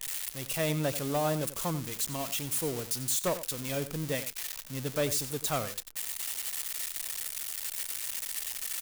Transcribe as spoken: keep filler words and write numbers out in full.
They came like a line of convicts marching forwards and stopped on the open deck near the base of the turret.